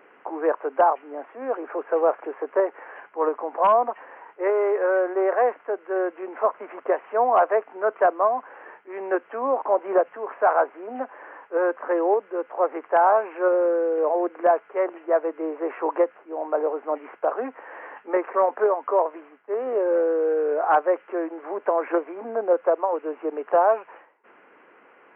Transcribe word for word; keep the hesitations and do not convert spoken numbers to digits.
couverte d'arbres bien sûr, il faut savoir ce que c'était pour le comprendre, et euh, les restes de, d'une fortification avec notamment une tour qu'on dit la tour sarrasine, euh, très haute, de trois étages, euh, en haut de laquelle il y avait des échauguettes qui ont malheureusement disparu, mais que l'on peut encore visiter euh, avec une voûte angevine, notamment au deuxième étage.